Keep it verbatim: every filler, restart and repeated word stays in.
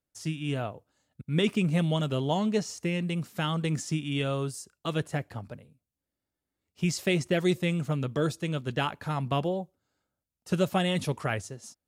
C E O, making him one of the longest-standing founding C E Os of a tech company. He's faced everything from the bursting of the dot-com bubble to the financial crisis